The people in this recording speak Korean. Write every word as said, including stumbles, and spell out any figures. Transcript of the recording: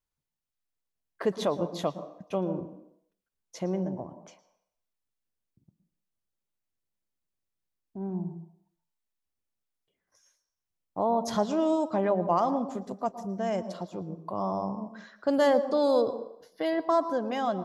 그쵸, 그쵸. 좀 재밌는 것 같아요. 음. 어, 자주 가려고 마음은 굴뚝 같은데 자주 못 가. 근데 또 필 받으면